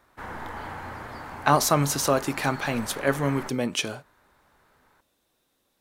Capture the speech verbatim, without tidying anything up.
Alzheimer's Society campaigns for everyone with dementia